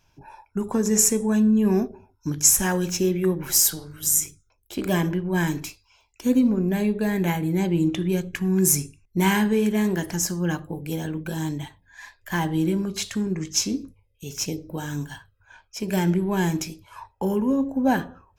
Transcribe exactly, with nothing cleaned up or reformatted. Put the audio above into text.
lukozesebwa nnyo mu kisaawe ky'ebyobusuubuzi. Kigambibwa nti teri munnayuganda alina bintu bya ttunzi n'abeera nga tasobola kwogera Luganda kaabeere mu kitundu ki eky'eggwanga. Kigambibwa nti olw'okuba